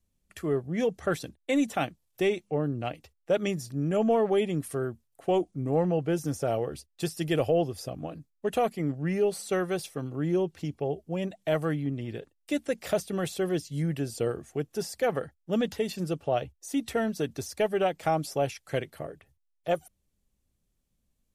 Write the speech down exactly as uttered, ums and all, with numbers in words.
to a real person, anytime, day or night. That means no more waiting for, quote, normal business hours just to get a hold of someone. We're talking real service from real people whenever you need it. Get the customer service you deserve with Discover. Limitations apply. See terms at discover.com slash credit card. F-